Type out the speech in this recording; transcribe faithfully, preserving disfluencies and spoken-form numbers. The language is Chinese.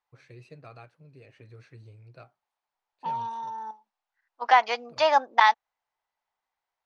谁先到达终点谁就是赢的，这样子。嗯，我感觉你对。这个难